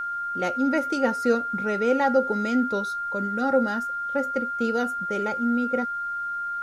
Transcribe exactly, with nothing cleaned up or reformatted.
La investigación revela documentos con normas restrictivas de la inmigración.